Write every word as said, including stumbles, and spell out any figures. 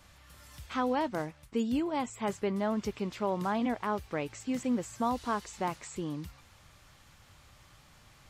However, the U S has been known to control minor outbreaks using the smallpox vaccine.